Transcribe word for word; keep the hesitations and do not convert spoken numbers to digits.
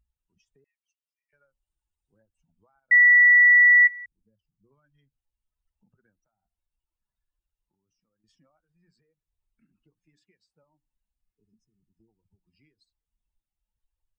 o Esteves, o Edson Duarte, o Décio Doni, cumprimentar os senhores e senhoras e dizer que eu fiz questão, ele me pediu há poucos dias,